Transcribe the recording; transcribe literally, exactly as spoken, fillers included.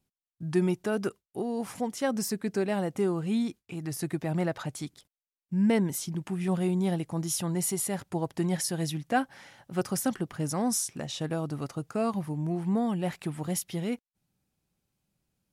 Deux méthodes aux frontières de ce que tolère la théorie et de ce que permet la pratique. Même si nous pouvions réunir les conditions nécessaires pour obtenir ce résultat, votre simple présence, la chaleur de votre corps, vos mouvements, l'air que vous respirez,